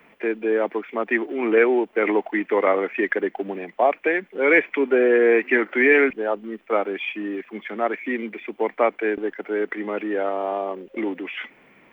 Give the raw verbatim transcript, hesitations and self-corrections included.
de aproximativ un leu per locuitor al fiecărei comune în parte. Restul de cheltuieli de administrare și funcționare fiind suportate de către primăria Luduș.